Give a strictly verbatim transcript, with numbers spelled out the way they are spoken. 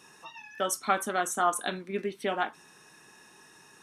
those parts of ourselves and really feel that